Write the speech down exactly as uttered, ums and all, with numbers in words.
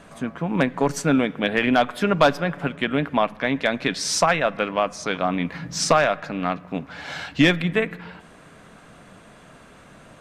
Արդյունքում մենք կորցնելու ենք մեր հեղինակությունը, բայց մենք փրկելու ենք մարդկային կյանքեր։ Սա է դրված սեղանին, սա է քննարկվում։ Եվ գիտեք,